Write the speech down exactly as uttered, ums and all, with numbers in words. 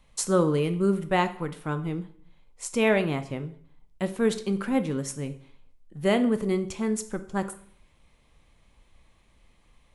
slowly and moved backward from him, staring at him, at first incredulously, then with an intense perplexity.